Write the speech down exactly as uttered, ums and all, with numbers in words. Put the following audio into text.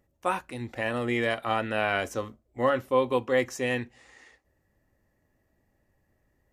Fucking penalty that on the... So Warren Foegele breaks in.